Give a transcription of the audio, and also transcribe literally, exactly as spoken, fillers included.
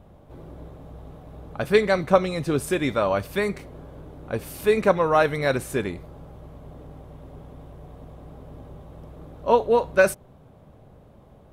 I think I'm coming into a city, though. I think... I think I'm arriving at a city. Oh, well, that's...